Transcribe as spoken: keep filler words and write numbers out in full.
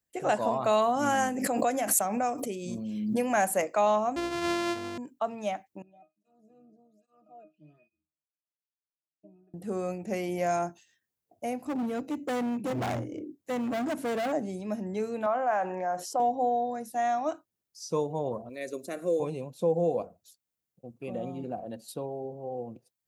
Chắc là không có ừ. không có nhạc sống đâu thì ừ. nhưng mà sẽ có âm nhạc bình thường thì uh, em không nhớ cái tên cái bài tên quán cà phê đó là gì nhưng mà hình như nó là Soho hay sao á. Soho à? Nghe giống san hô ấy gì không? Soho à? Ok, để anh ghi lại là Soho.